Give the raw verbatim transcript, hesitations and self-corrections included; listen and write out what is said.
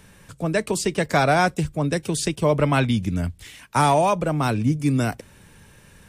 Quando é que eu sei que é caráter? Quando é que eu sei que é obra maligna? A obra maligna